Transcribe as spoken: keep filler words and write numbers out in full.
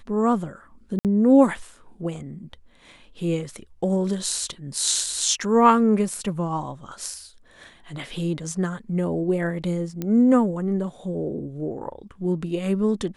brother, the North Wind. He is the oldest and strongest of all of us, and if he does not know where it is, no one in the whole world will be able to